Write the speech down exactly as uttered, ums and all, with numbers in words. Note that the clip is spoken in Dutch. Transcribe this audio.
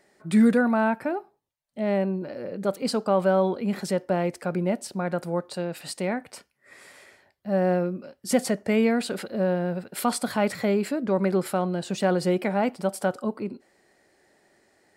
duurder maken. En uh, dat is ook al wel ingezet bij het kabinet, maar dat wordt uh, versterkt. Uh, Z Z P'ers uh, vastigheid geven door middel van uh, sociale zekerheid. Dat staat ook in